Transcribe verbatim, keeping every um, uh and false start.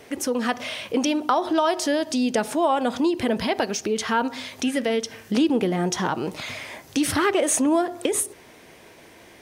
gezogen hat, in dem auch Leute, die davor noch nie Pen and Paper gespielt haben, diese Welt lieben gelernt haben. Die Frage ist nur, ist